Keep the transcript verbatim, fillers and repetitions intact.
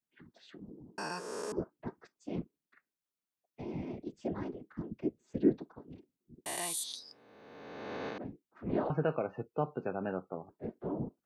口、えー、いちまいで完結するとかね。組み合わせだからセットアップじゃダメだったわ。えっと